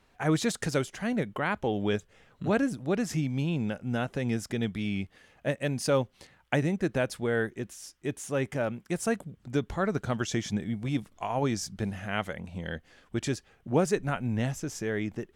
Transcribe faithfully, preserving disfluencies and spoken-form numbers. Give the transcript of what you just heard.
I was just because I was trying to grapple with what is what does he mean? Nothing is going to be, and, and so I think that that's where it's it's like um, it's like the part of the conversation that we've always been having here, which is, was it not necessary that